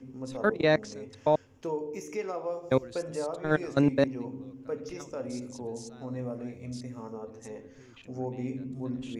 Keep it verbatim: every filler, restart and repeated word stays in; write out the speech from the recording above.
missile accents fall. तो इसके अलावा पंजाब यूनिवर्सिटी की जो पच्चीस तारीख को होने वाले इम्तिहानात हैं वो भी मुलतवी